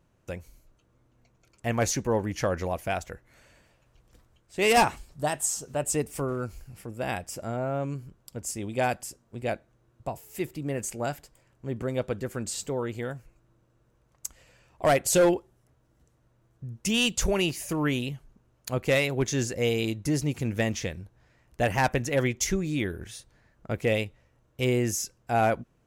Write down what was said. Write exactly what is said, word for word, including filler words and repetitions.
thing. And my Super will recharge a lot faster. So yeah, that's that's it for for that. Um, let's see, we got we got about fifty minutes left. Let me bring up a different story here. All right, so D twenty-three, okay, which is a Disney convention that happens every two years, okay, is uh,